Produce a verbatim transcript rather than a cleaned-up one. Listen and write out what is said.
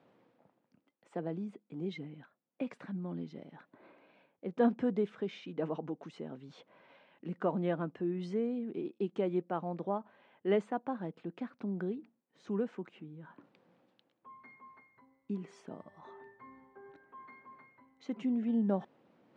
Sa valise est légère, extrêmement légère. Elle est un peu défraîchie d'avoir beaucoup servi. Les cornières un peu usées et écaillées par endroits laissent apparaître le carton gris sous le faux cuir. Il sort. C'est une ville normale.